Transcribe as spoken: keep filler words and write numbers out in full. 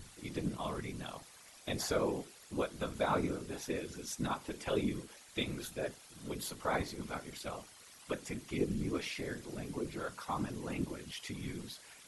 that you didn't already know. And so what the value of this is, is not to tell you things that would surprise you about yourself, but to give you a shared language or a common language to use